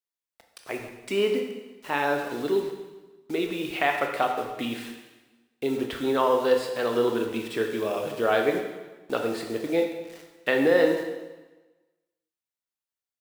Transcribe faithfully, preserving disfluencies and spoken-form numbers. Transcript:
I did have a little, maybe half a cup of beef in between all of this and a little bit of beef jerky while I was driving. Nothing significant. And then